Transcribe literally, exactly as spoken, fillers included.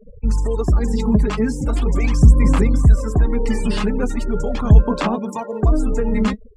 Wo das einzig Gute ist, dass du wenigstens nicht singst. Es ist nämlich nicht so schlimm, dass ich nur Bunker auf und habe. Warum machst du denn die mit?